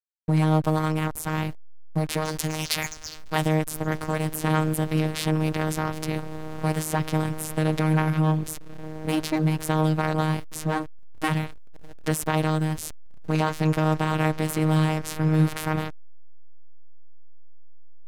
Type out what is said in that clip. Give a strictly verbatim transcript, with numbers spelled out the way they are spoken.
We all belong outside. We're drawn to nature. Whether it's the recorded sounds of the ocean we doze off to, or the succulents that adorn our homes, nature makes all of our lives, well, better. Despite all this, we often go about our busy lives removed from it.